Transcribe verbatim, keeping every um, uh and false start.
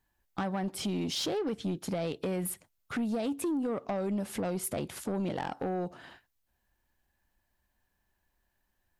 I want to share with you today is creating your own flow state formula, or